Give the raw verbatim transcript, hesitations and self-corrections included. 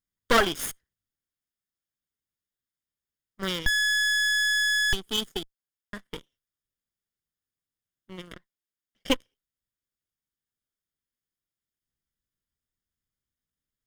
Police. Muy difícil. Venga.